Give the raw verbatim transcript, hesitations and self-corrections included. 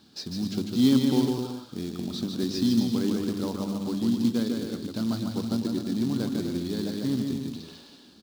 hace mucho tiempo, eh, como siempre decimos, por ahí los que trabajamos en política, el capital más importante que tenemos es la credibilidad de la gente.